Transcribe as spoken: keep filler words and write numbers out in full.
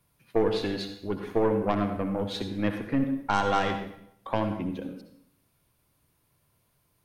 forces would form one of the most significant Allied contingents.